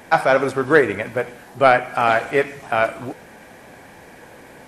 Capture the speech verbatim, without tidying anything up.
out of it as we're grading it, but, but uh, it, uh,